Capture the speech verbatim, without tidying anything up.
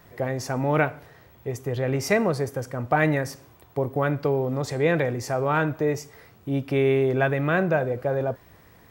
Acá en Zamora este, realicemos estas campañas por cuanto no se habían realizado antes y que la demanda de acá de la